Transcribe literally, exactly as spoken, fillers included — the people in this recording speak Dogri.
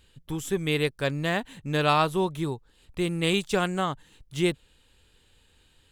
तुस मेरे कन्नै नराज होगेओ ते नेईं चाह्न्नां जे